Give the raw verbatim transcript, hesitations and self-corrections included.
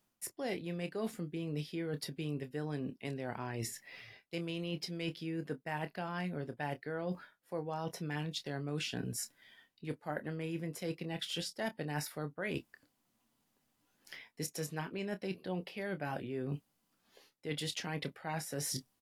split, you may go from being the hero to being the villain in their eyes. They may need to make you the bad guy or the bad girl for a while to manage their emotions. Your partner may even take an extra step and ask for a break. This does not mean that they don't care about you. They're just trying to process